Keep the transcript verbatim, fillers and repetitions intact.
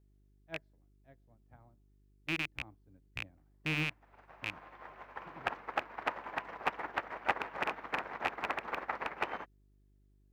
Excellent, excellent talent. Dee Dee Thompson at the piano. Dee Dee.